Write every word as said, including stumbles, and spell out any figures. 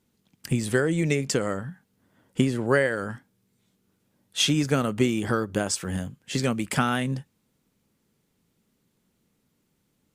He's very unique to her. He's rare. She's going to be her best for him. She's going to be kind.